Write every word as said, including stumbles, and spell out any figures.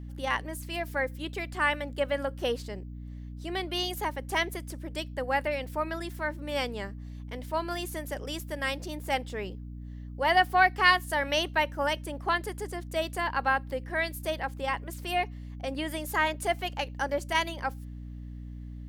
the atmosphere for a future time and given location. Human beings have attempted to predict the weather informally for millennia, and formally since at least the nineteenth century. Weather forecasts are made by collecting quantitative data about the current state of the atmosphere and using scientific understanding of